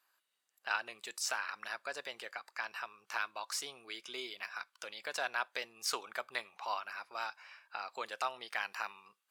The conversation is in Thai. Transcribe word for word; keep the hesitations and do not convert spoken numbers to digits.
หนึ่งจุดสาม นะครับก็จะเป็นเกี่ยวกับการทำ time boxing weekly นะครับตัวนี้ก็จะนับเป็นศูนย์กับหนึ่งพอนะครับว่าควรจะต้องมีการท